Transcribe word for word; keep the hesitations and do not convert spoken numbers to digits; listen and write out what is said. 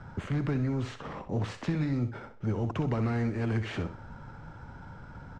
flippant news of stealing the October ninth election.